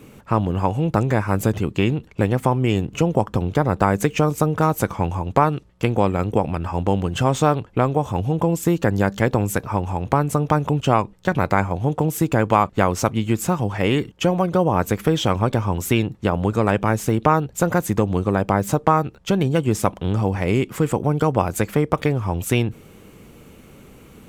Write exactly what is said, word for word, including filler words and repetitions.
廈門航空等嘅限制條件。另一方面，中國同加拿大即將增加直航航班。經過兩國民航部門磋商，兩國航空公司近日啟動直航航班增班工作。加拿大航空公司計劃由十二月七號起，將溫哥華直飛上海嘅航線由每個禮拜四班增加至到每個禮拜七班。今年一月十五號起，恢復溫哥華直飛北京航線。